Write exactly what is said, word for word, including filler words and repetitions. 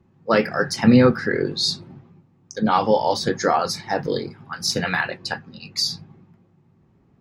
Like Artemio Cruz, the novel also draws heavily on cinematic techniques.